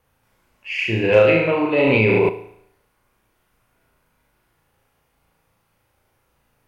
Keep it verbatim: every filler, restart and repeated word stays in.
Cedhaɣ imawlan-iw.